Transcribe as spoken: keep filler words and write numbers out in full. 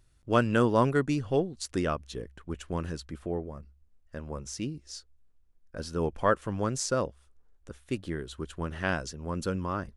One no longer beholds the object which one has before one, and one sees, as though apart from oneself, the figures which one has in one's own mind.